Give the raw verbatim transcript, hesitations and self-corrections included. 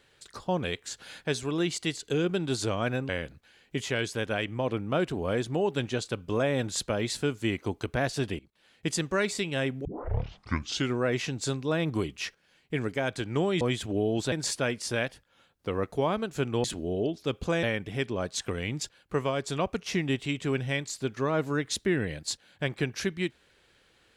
Connex has released its urban design and plan. It shows that a modern motorway is more than just a bland space for vehicle capacity. It's embracing a considerations and language in regard to noise walls and states that the requirement for noise wall, the planned headlight screens, provides an opportunity to enhance the driver experience and contribute